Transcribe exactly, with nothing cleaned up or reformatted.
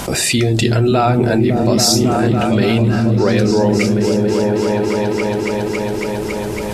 Verfielen die Anlagen an die Boston and Maine Railroad.